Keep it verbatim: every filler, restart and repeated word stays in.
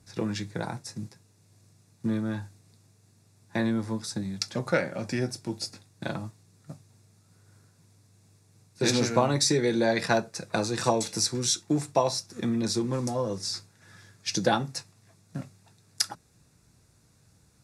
elektronische Geräte sind. Nicht mehr, haben nicht mehr funktioniert. Okay, ah, die hat es geputzt. Ja. ja. Das war noch spannend, weil ich, hat, also ich habe auf das Haus aufgepasst in einem Sommer mal als Student.